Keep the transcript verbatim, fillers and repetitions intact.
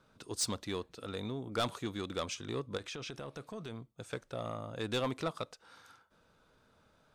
עוצמתיות עלינו, גם חיוביות, גם שליליות, בהקשר שתיארת קודם, אפקט היעדר המקלחת.